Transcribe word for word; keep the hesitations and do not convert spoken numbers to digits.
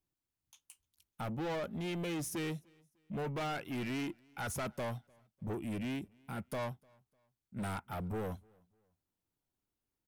abụọ n'ime ise mụbaa iri asatọ bụ iri atọ na abụọ.